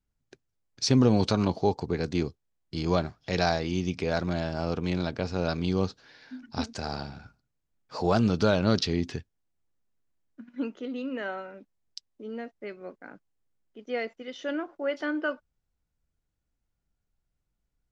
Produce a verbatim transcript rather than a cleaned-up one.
Siempre me gustaron los juegos cooperativos. Y bueno, era ir y quedarme a dormir en la casa de amigos hasta jugando toda la noche, ¿viste? Qué lindo, lindas épocas. ¿Qué te iba a decir? Yo no jugué tanto